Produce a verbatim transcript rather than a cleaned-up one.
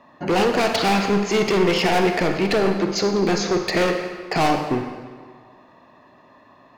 Blanca trafen sie den Mechaniker wieder und bezogen das Hotel Carlton.